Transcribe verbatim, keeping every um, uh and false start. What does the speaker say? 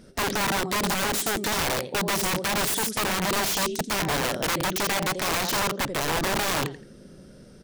Pentru amatori de ani viitoare, o dezvoltare sustenabilă și echitabilă, reducerea decalajelor pe plan global.